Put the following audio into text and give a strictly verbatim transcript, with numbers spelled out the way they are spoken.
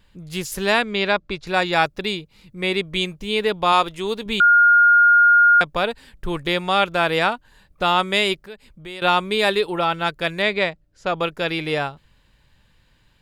जिसलै मेरा पिछला यात्री मेरी विनतियें दे बावजूद बी पर ठुड्डे मारदा रेहा तां में इक बेरामी आह्‌ली उड़ाना कन्नै गै सबर करी लेआ।